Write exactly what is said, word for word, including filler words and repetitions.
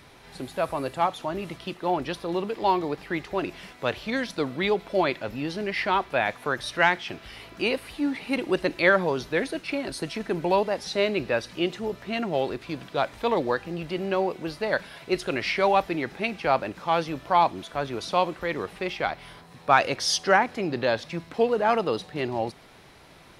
some stuff on the top, so I need to keep going just a little bit longer with three twenty. But here's the real point of using a shop vac for extraction. If you hit it with an air hose, there's a chance that you can blow that sanding dust into a pinhole if you've got filler work and you didn't know it was there. It's going to show up in your paint job and cause you problems, cause you a solvent crater or a fisheye. By extracting the dust, you pull it out of those pinholes.